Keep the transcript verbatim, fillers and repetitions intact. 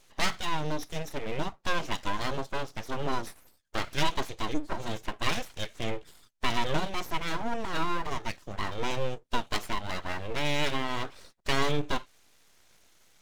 Todos quince minutos, recordamos todos que somos patriotas y caritos de nuestro país, y en fin, para Lola será una hora de juramento, pasar la bandera, canto,